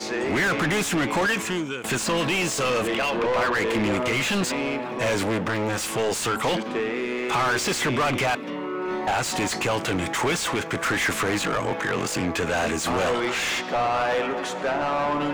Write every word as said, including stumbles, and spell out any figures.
We are produced and recorded through the facilities of Alpha Pirate Communications as we bring this full circle. Our sister broadcast is Kelton a Twist with Patricia Fraser. I hope you're listening to that as well.